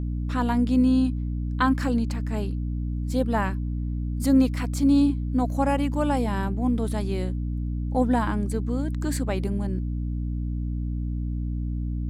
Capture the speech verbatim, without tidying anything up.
फालांगिनि आंखालनि थाखाय जेब्ला जोंनि खाथिनि नखरारि गलाया बन्द जायो, अब्ला आं जोबोद गोसो बायदोंमोन।